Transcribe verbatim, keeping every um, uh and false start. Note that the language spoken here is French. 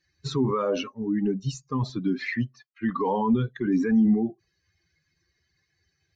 Les chiens sauvages ont une distance de fuite plus grande que les animaux.